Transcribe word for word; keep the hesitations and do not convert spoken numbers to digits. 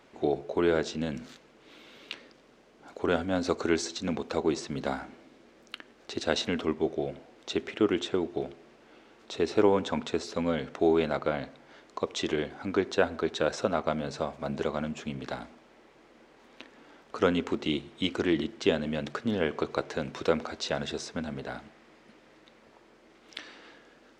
고려하지는 고려하면서 글을 쓰지는 못하고 있습니다. 제 자신을 돌보고 제 필요를 채우고 제 새로운 정체성을 보호해 나갈 껍질을 한 글자 한 글자 써나가면서 만들어가는 중입니다. 그러니 부디 이 글을 읽지 않으면 큰일 날 것 같은 부담 갖지 않으셨으면 합니다.